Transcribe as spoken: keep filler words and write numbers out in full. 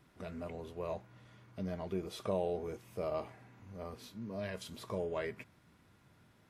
gunmetal as well. And then I'll do the skull with, uh, uh, I have some skull white.